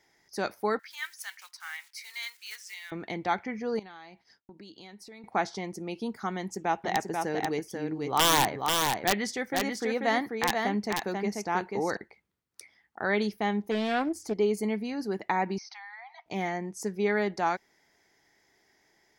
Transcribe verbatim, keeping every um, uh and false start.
So at four p.m. Central Time, tune in via Zoom, and Doctor Julie and I will be answering questions and making comments about the episode, about the episode with you live. live. Register for Register the free for event, the free at femtech focus dot org. Alrighty, Fem fans, today's interview is with Abby Stern and Severa Dog.